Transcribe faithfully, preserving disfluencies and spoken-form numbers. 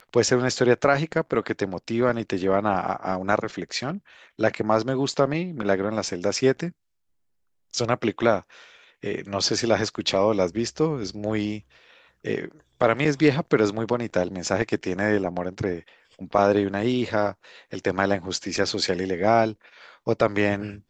Puede ser una historia trágica, pero que te motivan y te llevan a, a- a una reflexión. La que más me gusta a mí, Milagro en la celda siete, es una película, eh, no sé si la has escuchado o la has visto, es muy, eh, para mí es vieja, pero es muy bonita el mensaje que tiene del amor entre un padre y una hija, el tema de la injusticia social y legal, o también